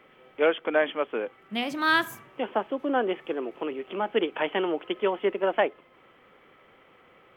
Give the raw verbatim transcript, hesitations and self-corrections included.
よろしくお願いします。お願いします。では早速なんですけれども、この雪まつり開催の目的を教えてください。